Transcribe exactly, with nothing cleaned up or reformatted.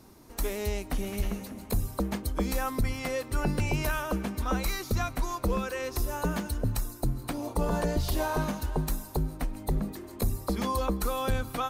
peke. Iambie dunia maisha kuboresha, kuboresha. Tuokoe